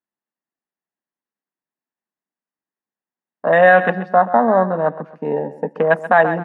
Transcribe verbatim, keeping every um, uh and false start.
É o que a gente estava falando, né? Porque você quer sair